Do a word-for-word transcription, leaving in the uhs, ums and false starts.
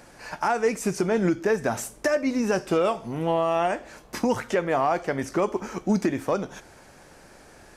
avec cette semaine le test d'un stabilisateur ouais, pour caméra, caméscope ou téléphone.